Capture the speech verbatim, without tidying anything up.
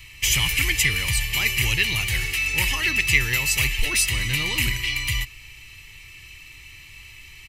Softer materials like wood and leather, or harder materials like porcelain and aluminum.